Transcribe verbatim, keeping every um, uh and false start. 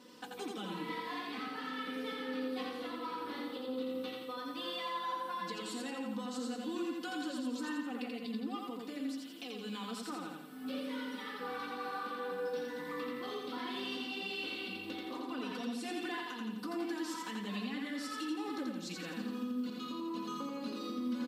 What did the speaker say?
تفضلي. Bon dia. Ja ho sabeu, bosses a punt, tots esmorzant perquè d'aquí molt poc temps heu d'anar a l'escola. Un pel·li, com sempre, amb contes, endevinalles i molta música.